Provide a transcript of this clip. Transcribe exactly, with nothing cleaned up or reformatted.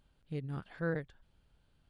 He had not heard.